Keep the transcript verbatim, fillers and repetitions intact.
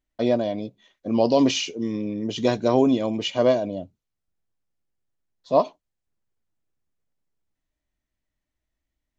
معينه يعني. الموضوع مش م- مش جهجهوني او مش هباء يعني. صح.